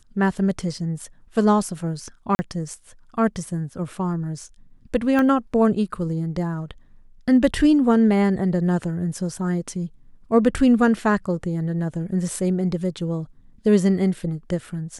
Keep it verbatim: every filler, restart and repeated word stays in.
mathematicians, philosophers, artists, artisans, or farmers, but we are not born equally endowed. And between one man and another in society, or between one faculty and another in the same individual, there is an infinite difference.